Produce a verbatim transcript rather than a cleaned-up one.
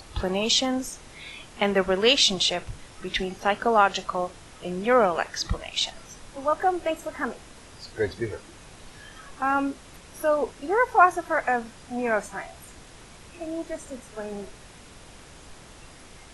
explanations and the relationship between psychological and neural explanations. Welcome, thanks for coming. It's great to be here. Um, so, you're a philosopher of neuroscience. Can you just explain